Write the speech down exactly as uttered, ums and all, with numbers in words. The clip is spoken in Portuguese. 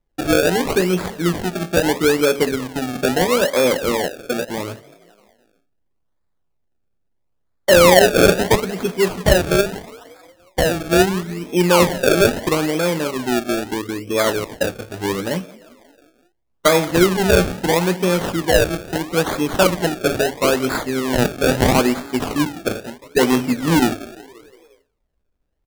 Eu não sei, no, no Super Pena que eu já tô vendo também, é, é, como é é, eu tô pensando que fosse talvez, talvez, e não, Nostromo, não é o nome do, do, do, do, do alien que tá pra fazer, né? Talvez o Nostromo tenha sido feito assim, sabe quando também pode ser uma memória específica que a gente viu?